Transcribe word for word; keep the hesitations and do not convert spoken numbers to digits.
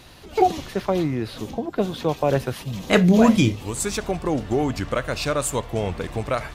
Como que você faz isso? Como que o seu aparece assim? É bug. Ué? Você já comprou o Gold pra caixar a sua conta e comprar